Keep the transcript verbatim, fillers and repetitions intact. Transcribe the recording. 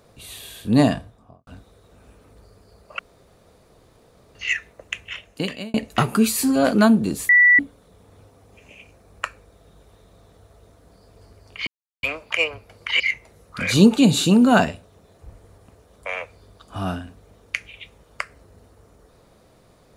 いっすね。え、え、悪質が何です？人権、人権侵害。うん、はい。